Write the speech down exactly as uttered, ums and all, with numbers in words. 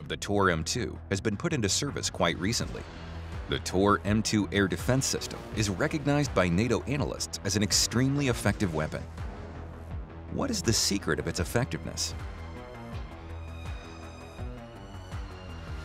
The T O R M two has been put into service quite recently. The T O R M two air defense system is recognized by NATO analysts as an extremely effective weapon. What is the secret of its effectiveness?